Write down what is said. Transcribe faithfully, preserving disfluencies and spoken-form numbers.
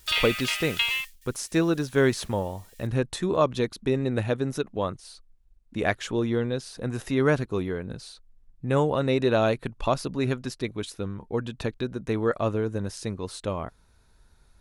quite distinct, but still it is very small, and had two objects been in the heavens at once, the actual Uranus and the theoretical Uranus, no unaided eye could possibly have distinguished them or detected that they were other than a single star.